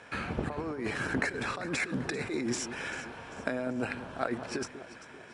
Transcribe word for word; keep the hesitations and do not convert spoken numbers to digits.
probably a good hundred days, and I just